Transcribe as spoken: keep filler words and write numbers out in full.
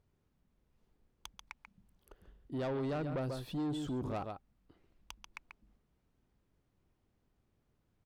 Yau yagbas fin sura.